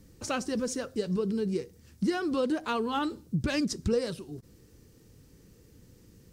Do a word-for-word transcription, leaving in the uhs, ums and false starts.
Start step yeah building it. Yeah build around bench players.